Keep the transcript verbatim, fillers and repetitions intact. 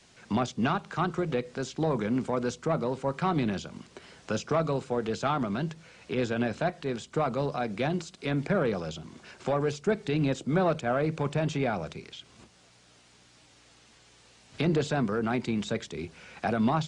must not contradict the slogan for the struggle for communism. The struggle for disarmament is an effective struggle against imperialism, for restricting its military potentialities. In December nineteen sixty, at a Moscow